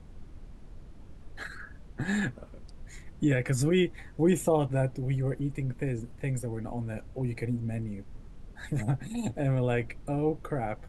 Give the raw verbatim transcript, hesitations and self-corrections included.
Yeah, because we we thought that we were eating th things that were not on the all-you-can-eat menu. And we're like, oh crap.